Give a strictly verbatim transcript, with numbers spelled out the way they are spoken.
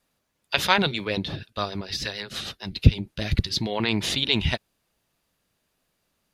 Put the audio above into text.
I finally went by myself and came back this morning feeling happy.